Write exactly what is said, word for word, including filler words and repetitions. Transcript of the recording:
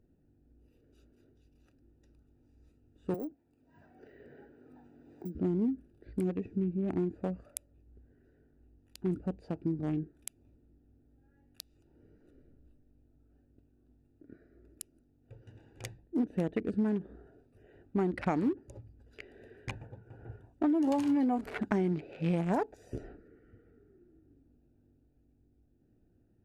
So. Und dann schneide ich mir hier einfach ein paar Zacken rein. Und fertig ist mein, mein Kamm. Und dann brauchen wir noch ein Herz.